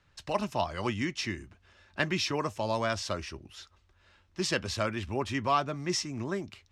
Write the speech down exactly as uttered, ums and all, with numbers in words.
Spotify or YouTube, and be sure to follow our socials. This episode is brought to you by The Missing Link,